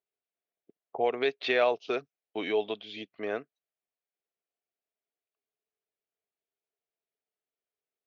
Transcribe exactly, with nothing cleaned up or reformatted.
Corvette C altı. Bu yolda düz gitmeyen.